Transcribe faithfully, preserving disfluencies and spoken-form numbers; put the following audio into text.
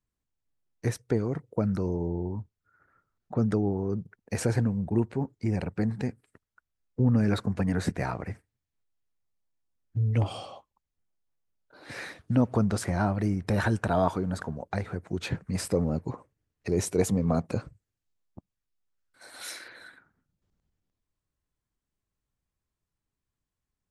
Es peor cuando, cuando estás en un grupo y de repente uno de los compañeros se te abre. No, no cuando se abre y te deja el trabajo y uno es como, ay, pucha, mi estómago, el estrés me mata.